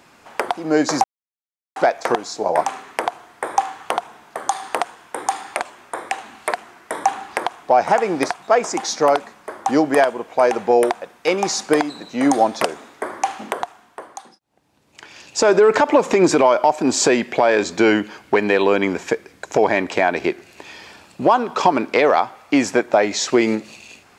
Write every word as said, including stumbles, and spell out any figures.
he moves his bat through slower. By having this basic stroke, you'll be able to play the ball at any speed that you want to. So there are a couple of things that I often see players do when they're learning the forehand counter hit. One common error is that they swing